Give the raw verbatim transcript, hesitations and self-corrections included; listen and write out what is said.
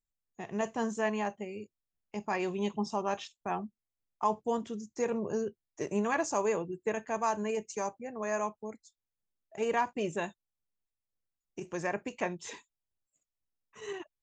Na Tanzânia até, epá, eu vinha com saudades de pão, ao ponto de ter, e não era só eu, de ter acabado na Etiópia, no aeroporto, a ir à Pisa. E depois era picante.